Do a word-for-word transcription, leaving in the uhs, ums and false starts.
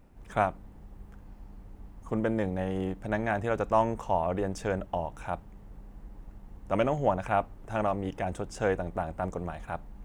ครับคุณเป็นหนึ่งในพนักงานที่เราจะต้องขอเรียนเชิญออกครับแต่ไม่ต้องห่วงนะครับทางเรามีการชดเชยต่างๆตามกฎหมายครับ